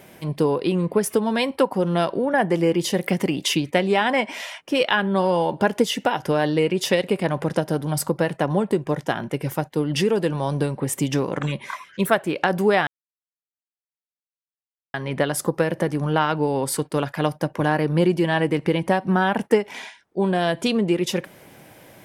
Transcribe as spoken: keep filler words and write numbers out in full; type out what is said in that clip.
In questo momento con una delle ricercatrici italiane che hanno partecipato alle ricerche che hanno portato ad una scoperta molto importante che ha fatto il giro del mondo in questi giorni. Infatti, a due anni anni dalla scoperta di un lago sotto la calotta polare meridionale del pianeta Marte, un team di ricercatori